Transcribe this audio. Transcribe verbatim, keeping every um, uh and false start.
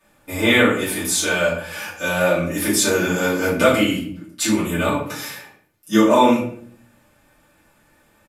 hear if it's uh, um, if it's a, a, a Dougie tune, you know, your own